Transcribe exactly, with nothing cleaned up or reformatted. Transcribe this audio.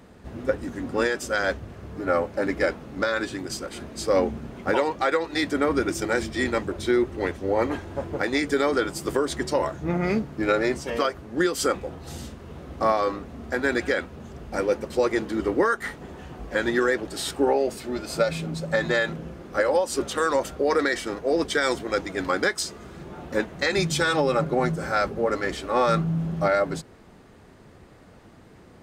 that you can glance at, you know, and again, managing the session. So I don't I don't need to know that it's an S G number two point one. I need to know that it's the Verse guitar. Mm-hmm. You know what I mean? Same. It's like real simple. Um, and then again, I let the plugin do the work, and then you're able to scroll through the sessions. And then I also turn off automation on all the channels when I begin my mix. And any channel that I'm going to have automation on, I obviously